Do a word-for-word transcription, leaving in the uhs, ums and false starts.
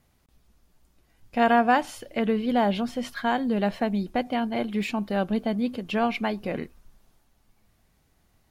Karavas est le village ancestral de la famille paternelle du chanteur britannique George Michael.